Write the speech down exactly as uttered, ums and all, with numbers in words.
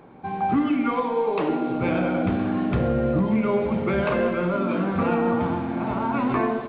Who knows better? Who knows better than I?